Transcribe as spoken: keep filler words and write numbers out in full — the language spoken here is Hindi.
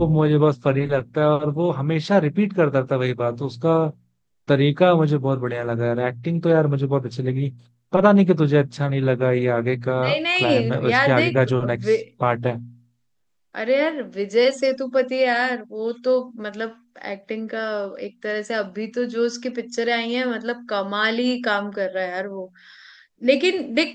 वो मुझे बहुत फनी लगता है, और वो हमेशा रिपीट करता था वही बात, उसका तरीका मुझे बहुत बढ़िया लगा यार। एक्टिंग तो यार मुझे बहुत अच्छी लगी। पता नहीं कि तुझे अच्छा नहीं लगा ये आगे का नहीं क्लाइम, नहीं उसके यार आगे देख, का जो नेक्स्ट पार्ट है। अरे यार विजय सेतुपति यार वो तो मतलब एक्टिंग का एक तरह से अभी तो जो उसकी पिक्चरें आई हैं मतलब कमाल ही काम कर रहा है यार वो। लेकिन देख